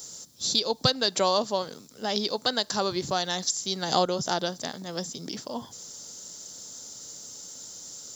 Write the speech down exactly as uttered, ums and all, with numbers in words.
he opened the drawer for like he opened the cupboard before and I've seen like all those others that I've never seen before